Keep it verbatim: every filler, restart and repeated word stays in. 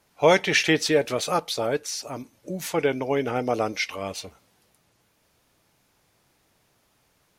Heute steht sie etwas abseits am Ufer der Neuenheimer Landstraße.